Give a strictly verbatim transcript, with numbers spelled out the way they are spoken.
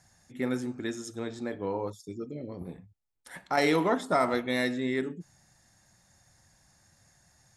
pequenas empresas, grandes negócios, tem toda uma ordem. Aí eu gostava de ganhar dinheiro